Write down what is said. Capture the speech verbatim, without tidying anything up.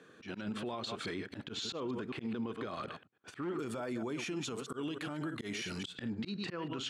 and philosophy and to sow the kingdom of God. Through evaluations of early congregations and detailed descriptions